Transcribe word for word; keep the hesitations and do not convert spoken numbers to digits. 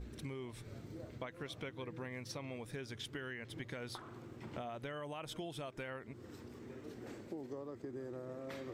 move by Chris Pickle to bring in someone with his experience, because uh, there are a lot of schools out there.